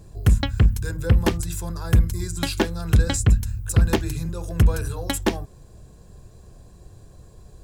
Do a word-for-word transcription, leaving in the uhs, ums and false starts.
Denn wenn man sich von einem Esel schwängern lässt, seine Behinderung bei rauskommt.